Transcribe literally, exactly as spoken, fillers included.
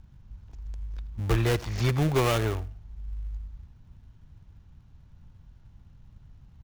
Блять, ебу, говорю.